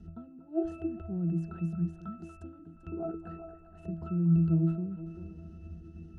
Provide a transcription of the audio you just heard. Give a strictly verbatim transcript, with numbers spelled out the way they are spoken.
I'm worse than poor this Christmas. I'm starving broke, said Clorinda dolefully.